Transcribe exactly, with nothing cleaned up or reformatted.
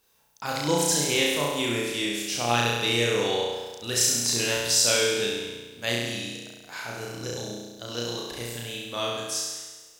I'd love to hear from you if you've tried a beer or listened to an episode and maybe had a little a little epiphany moment.